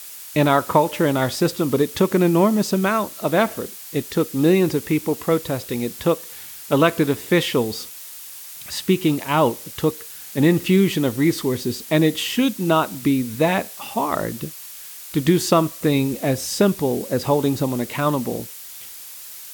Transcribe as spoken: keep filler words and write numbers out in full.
in our culture, in our system, but it took an enormous amount of effort. It took millions of people protesting. It took elected officials speaking out. It took an infusion of resources, and it should not be that hard to do something as simple as holding someone accountable